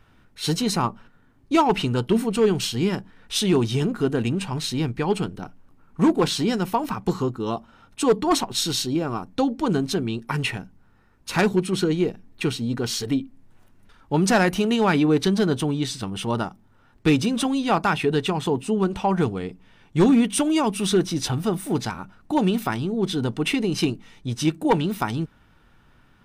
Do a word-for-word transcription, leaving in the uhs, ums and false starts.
实际上，药品的毒副作用实验是有严格的临床实验标准的。如果实验的方法不合格，做多少次实验啊都不能证明安全。柴胡注射液就是一个实例。我们再来听另外一位真正的中医是怎么说的。北京中医药大学的教授朱文涛认为，由于中药注射剂成分复杂，过敏反应物质的不确定性以及过敏反应